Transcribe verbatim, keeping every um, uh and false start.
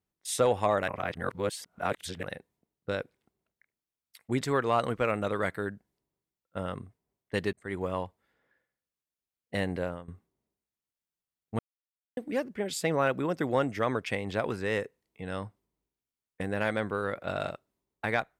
so hard. I don't know. I nervous oxygen it, but we toured a lot and we put out another record um, that did pretty well. And um, we had pretty much the same lineup. We went through one drummer change. That was it, you know. And then I remember uh, I got